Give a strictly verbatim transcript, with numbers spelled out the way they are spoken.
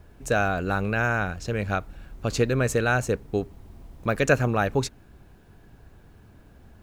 จะล้างหน้าใช่ไหมครับพอเช็ดด้วยไมเซล่าเสร็จปุ๊บมันก็จะทำลายพวก